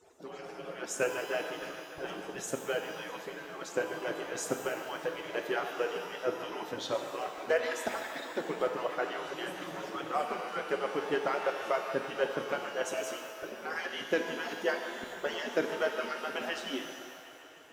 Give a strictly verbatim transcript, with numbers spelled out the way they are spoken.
والاستعدادات لاستقبال ضيوفنا واستعدادات لاستقبال المعتمرين في أفضل من الظروف إن شاء الله. لا يستحق أن تكون مطروحة اليوم كما قلت يتعلق ببعض الترتيبات في القانون الأساسي. هذه ترتيبات يعني ترتيبات نوعا ما منهجية.